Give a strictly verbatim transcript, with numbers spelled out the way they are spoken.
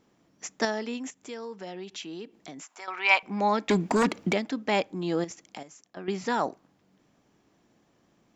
Sterling still very cheap and still react more to good than to bad news as a result.